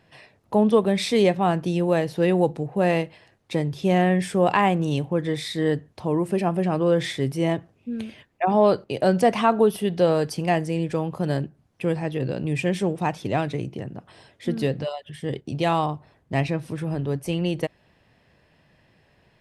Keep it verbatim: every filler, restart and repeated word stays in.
工作跟事业放在第一位，所以我不会整天说爱你，或者是投入非常非常多的时间。嗯然后，嗯，在他过去的情感经历中，可能就是他觉得女生是无法体谅这一点的，是嗯觉得就是一定要男生付出很多精力在。